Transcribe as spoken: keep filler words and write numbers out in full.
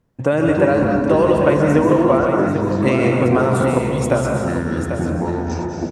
Entonces, literal, todos los países de Europa eh, pues mandan sus propuestas.